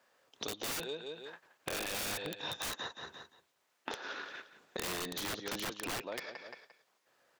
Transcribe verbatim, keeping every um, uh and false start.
Dadı eee eee cırtı cırtlak